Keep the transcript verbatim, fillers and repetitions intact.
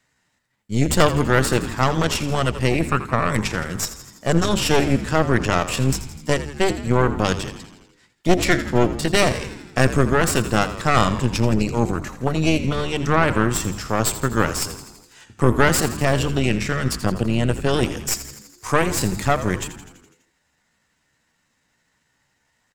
You tell Progressive how much you want to pay for car insurance, and they'll show you coverage options that fit your budget. Get your quote today at Progressive dot com to join the over twenty-eight million drivers who trust Progressive. Progressive Casualty Insurance Company and Affiliates. Price and coverage